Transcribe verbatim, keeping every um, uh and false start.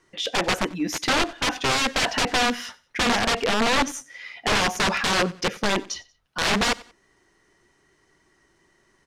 which I wasn't used to after that type of traumatic illness, and also how different I was